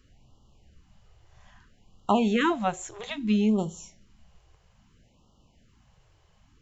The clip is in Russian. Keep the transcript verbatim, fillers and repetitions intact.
А я в вас влюбилась.